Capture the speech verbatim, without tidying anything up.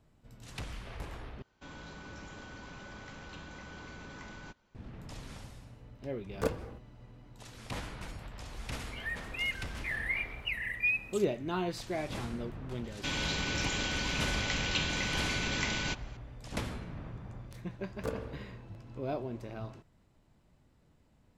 There we go. Look at that, not a scratch on the windows. Well, that went to hell.